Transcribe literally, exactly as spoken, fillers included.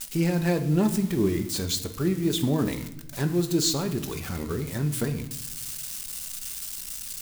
He had had nothing to eat since the previous morning and was decidedly hungry and faint.